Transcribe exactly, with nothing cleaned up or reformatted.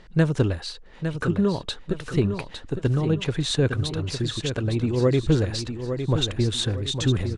Nevertheless, he could not but think that the knowledge of his circumstances which the lady already possessed must be of service to him.